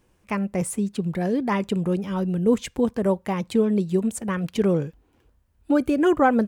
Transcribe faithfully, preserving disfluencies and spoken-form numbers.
កាន់តែស៊ីជម្រៅដែលជំរុញឲ្យមនុស្សឆ្ពោះទៅរកការជួលនិយមស្ដាំជ្រុលមួយទៀតនោះរដ្ឋម